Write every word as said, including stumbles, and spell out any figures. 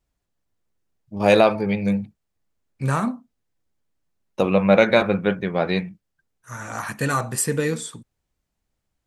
وهيلعب بمين منهم؟ نعم. طب لما رجع فالفيردي وبعدين. ه- هتلعب بسيبايوس